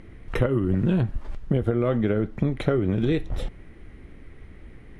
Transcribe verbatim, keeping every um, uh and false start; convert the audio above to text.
Kaune. Vi får lage grauten kaune litt.